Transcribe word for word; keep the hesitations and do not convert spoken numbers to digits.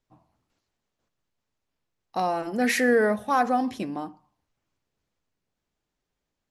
呃，那是化妆品吗？